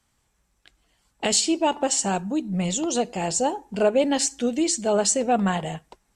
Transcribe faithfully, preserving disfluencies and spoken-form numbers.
Així va passar vuit mesos a casa rebent estudis de la seva mare.